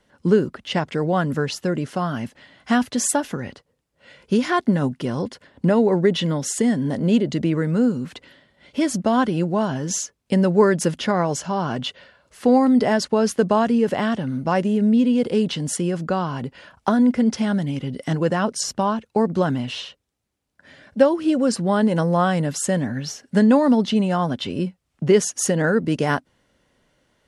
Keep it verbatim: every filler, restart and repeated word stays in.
Luke chapter one verse thirty-five, have to suffer it. He had no guilt, no original sin that needed to be removed. His body was, in the words of Charles Hodge, formed as was the body of Adam by the immediate agency of God, uncontaminated and without spot or blemish. Though he was one in a line of sinners, the normal genealogy, this sinner begat